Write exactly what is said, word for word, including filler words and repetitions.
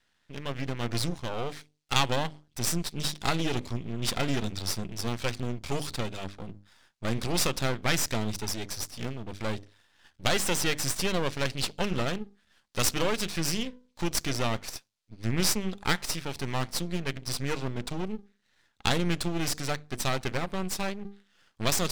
immer wieder mal Besucher auf, aber das sind nicht alle ihre Kunden und nicht alle ihre Interessenten, sondern vielleicht nur ein Bruchteil davon. Weil ein großer Teil weiß gar nicht, dass sie existieren oder vielleicht weiß, dass sie existieren, aber vielleicht nicht online. Das bedeutet für sie, kurz gesagt, wir müssen aktiv auf den Markt zugehen, da gibt es mehrere Methoden. Eine Methode ist gesagt, bezahlte Werbeanzeigen. Und was